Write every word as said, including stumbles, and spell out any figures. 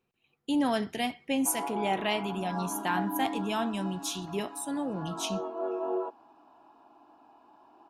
Inoltre, pensa che gli arredi di ogni stanza e di ogni omicidio sono unici.